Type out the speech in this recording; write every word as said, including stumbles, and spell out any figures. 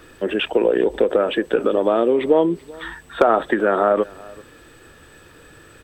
az iskolai oktatás itt ebben a városban. száztizenhárom